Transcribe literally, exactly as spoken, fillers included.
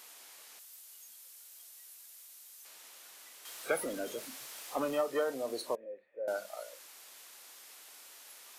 Definitely, no, definitely. I mean, the, the only obvious problem is uh,